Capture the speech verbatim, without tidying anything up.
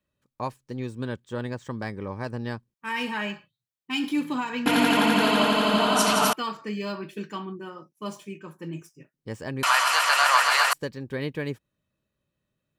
of the News Minute, joining us from Bangalore. Hi, Dhanya. Hi, hi. Thank you for having me on the last of the year, which will come on the first week of the next year. Yes, and we might just tell our audience that in twenty twenty